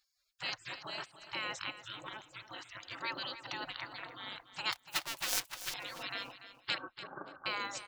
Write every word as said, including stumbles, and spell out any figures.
to-do list as a to-do list. Every little to-do that you really want to get to your wedding is